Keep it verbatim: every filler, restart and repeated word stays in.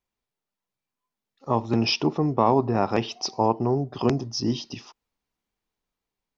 Auf den Stufenbau der Rechtsordnung gründet sich die